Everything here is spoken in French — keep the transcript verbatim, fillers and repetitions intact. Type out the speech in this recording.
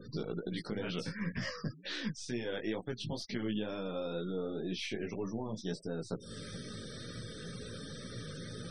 de, du collège. C'est euh, et en fait, je pense qu'il y a, le, et je, je rejoins, il y a cette, cette